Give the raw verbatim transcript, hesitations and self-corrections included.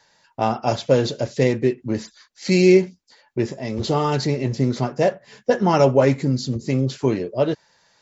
uh, I suppose, a fair bit with fear, with anxiety and things like that. That might awaken some things for you. I just